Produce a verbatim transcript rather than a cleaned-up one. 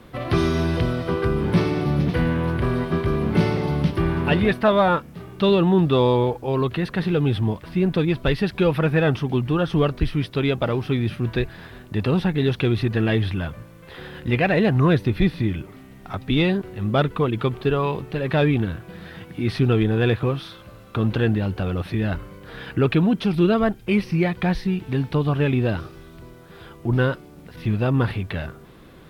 Allí estaba todo el mundo, o lo que es casi lo mismo, ciento diez países que ofrecerán su cultura, su arte y su historia para uso y disfrute de todos aquellos que visiten la isla. Llegar a ella no es difícil, a pie, en barco, helicóptero, telecabina, y si uno viene de lejos, con tren de alta velocidad. Lo que muchos dudaban es ya casi del todo realidad. Una ciudad mágica,